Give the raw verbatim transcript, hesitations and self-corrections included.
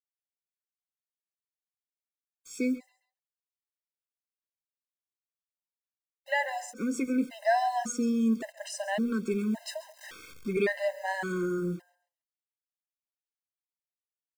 Sí. Claro, un significado así interpersonal no tiene mucho. Yo creo que es más...